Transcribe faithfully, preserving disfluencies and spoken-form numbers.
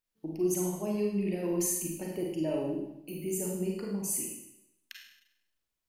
opposant royaume du Laos et Pathet Lao, est désormais commencé.